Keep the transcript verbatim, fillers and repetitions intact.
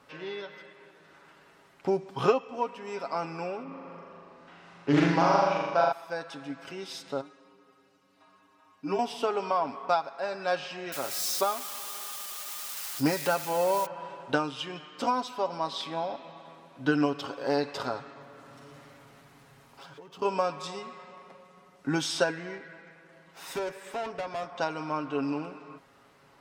pour reproduire en nous l'image parfaite du Christ, non seulement par un agir saint, mais d'abord dans une transformation de notre être. Autrement dit, le salut fait fondamentalement de nous